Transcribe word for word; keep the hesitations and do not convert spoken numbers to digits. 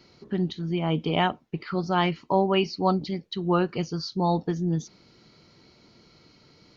open to the idea because I've always wanted to work as a small business.